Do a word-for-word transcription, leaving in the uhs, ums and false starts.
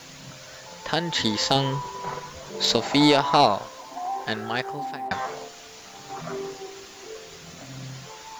Tan Chi Sung, Sophia Hall, and Michael Pham.